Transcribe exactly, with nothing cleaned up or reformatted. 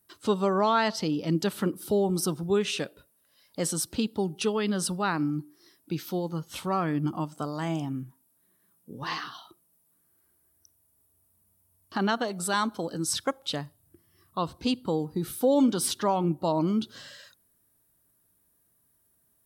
for variety and different forms of worship, as his people join as one before the throne of the Lamb. Wow. Another example in Scripture of people who formed a strong bond